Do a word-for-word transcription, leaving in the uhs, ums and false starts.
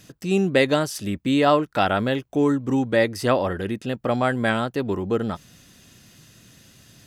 तीन बॅगां sleepy owl caramel cold brew bags ह्या ऑर्डरींतलें प्रमाण मेळ्ळां तें बरोबर ना.